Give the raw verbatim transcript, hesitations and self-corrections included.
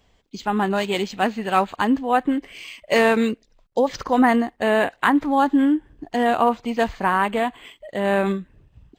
Ich war mal neugierig, was Sie darauf antworten. Ähm, oft kommen äh, Antworten äh, auf diese Frage. Ähm,